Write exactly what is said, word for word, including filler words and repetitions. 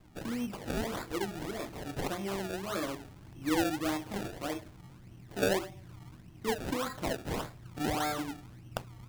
any horse that exists somewhere in the world, you're in black holes, right? So, like, this pure type, um,